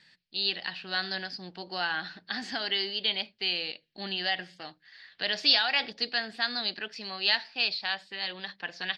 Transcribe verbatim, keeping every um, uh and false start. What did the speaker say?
ir ayudándonos un poco a, a sobrevivir en este universo. Pero sí, ahora que estoy pensando en mi próximo viaje, ya sé de algunas personas